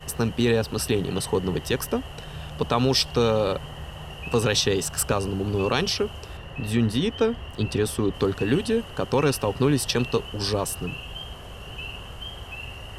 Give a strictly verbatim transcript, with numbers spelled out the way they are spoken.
с переосмыслением исходного текста, потому что, возвращаясь к сказанному мною раньше, дзюндиита интересуют только люди, которые столкнулись с чем-то ужасным.